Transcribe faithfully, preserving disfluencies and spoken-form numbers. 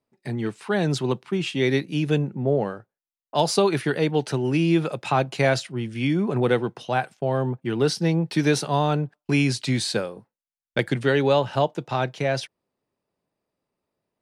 and your friends will appreciate it even more. Also, if you're able to leave a podcast review on whatever platform you're listening to this on, please do so. That could very well help the podcast